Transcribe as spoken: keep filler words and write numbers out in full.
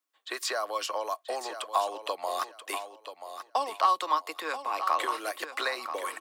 Sitten siellä voisi olla olutautomaatti. Olutautomaatti työpaikalla. Kyllä, ja Playboyn